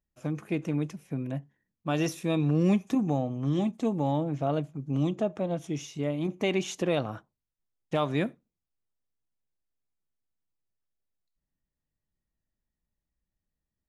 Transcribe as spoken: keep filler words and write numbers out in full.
Filme porque tem muito filme, né? Mas esse filme é muito bom, muito bom, vale muito a pena assistir. É Interestelar. Já ouviu?